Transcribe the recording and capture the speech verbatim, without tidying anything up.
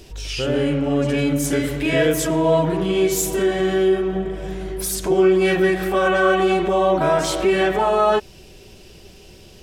Trzej młodzieńcy w piecu ognistym wspólnie wychwalali Boga, śpiewali.